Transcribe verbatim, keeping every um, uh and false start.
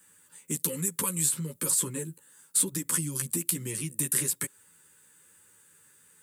et ton épanouissement personnel sont des priorités qui méritent d'être respectées.